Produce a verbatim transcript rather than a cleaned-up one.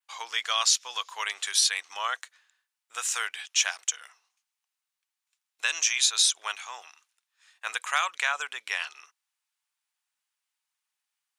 Holy Gospel according to Saint Mark, the third chapter. Then Jesus went home, and the crowd gathered again.